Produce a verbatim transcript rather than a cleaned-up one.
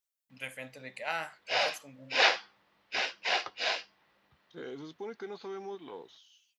referente de que, ah, ¿qué pasa con Google? Se, se supone que no sabemos los